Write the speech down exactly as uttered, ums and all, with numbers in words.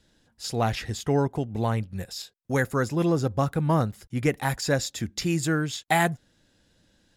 slash historical blindness, where for as little as a buck a month, you get access to teasers, ad